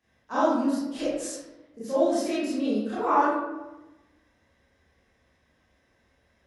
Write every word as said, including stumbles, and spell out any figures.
I'll use kits. It's all the same to me. Come on.